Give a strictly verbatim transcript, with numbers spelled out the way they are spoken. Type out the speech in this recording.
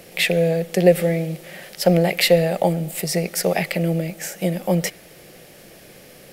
lecturer delivering some lecture on physics or economics, you know, on